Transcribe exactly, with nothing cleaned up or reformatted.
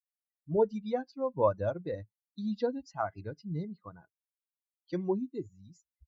مدیریت را وادار به ایجاد تغییراتی نمی‌کند که محیط زیست